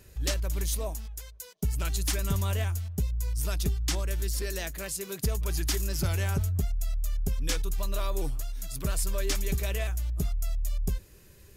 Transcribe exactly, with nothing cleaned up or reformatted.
Лето пришло, значит все на моря. Значит море веселья, красивых тел, позитивный заряд. Мне тут по нраву, сбрасываем якоря.